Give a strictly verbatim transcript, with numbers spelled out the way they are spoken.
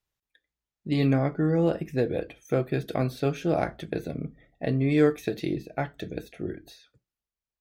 The inaugural exhibit focused on social activism and New York City's activist roots.